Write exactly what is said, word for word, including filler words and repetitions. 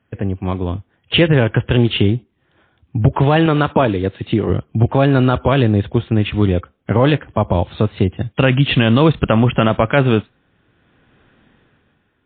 Это не помогло. Четверо костромичей буквально напали, я цитирую, буквально напали на искусственный чебурек. Ролик попал в соцсети. Трагичная новость, потому что она показывает...